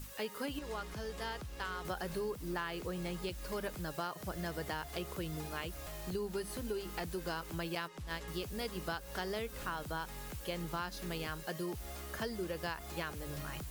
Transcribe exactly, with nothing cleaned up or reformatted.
ꯑꯩꯈꯣꯏꯒꯤ ꯋꯥꯈꯜꯗ ꯇꯥꯕ ꯑꯗꯨ ꯂꯥꯏ ꯑꯣꯏꯅ ꯌꯦꯛꯊꯣꯔꯛꯅꯕ ꯍꯣꯠꯅꯕꯗ ꯑꯩꯈꯣꯏ ꯅꯨꯡꯉꯥꯏ, ꯂꯨꯕꯁꯨ ꯂꯨꯏ ꯑꯗꯨꯒ ꯃꯌꯥꯝꯅ ꯌꯦꯛꯅꯔꯤꯕ ꯀꯂꯔ ꯊꯥꯕ ꯀꯦꯟꯚꯥꯁ ꯃꯌꯥꯝ ꯑꯗꯨ ꯈꯜꯂꯨꯔꯒ ꯌꯥꯝꯅ ꯅꯨꯡꯉꯥꯏ꯫